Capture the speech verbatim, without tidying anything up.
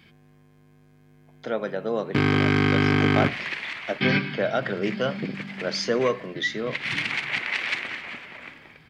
Treballador agrícola desocupat aquell que acredita la seua condició